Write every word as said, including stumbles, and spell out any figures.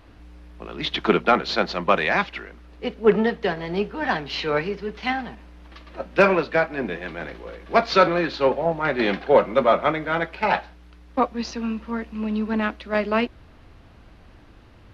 Well, at least you could have done is send somebody after him. It wouldn't have done any good, I'm sure. He's with Tanner. The devil has gotten into him anyway. What suddenly is so almighty important about hunting down a cat? What was so important when you went out to ride light?